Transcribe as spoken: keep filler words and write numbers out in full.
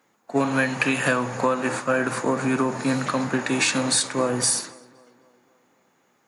Coventry have qualified for European competitions twice.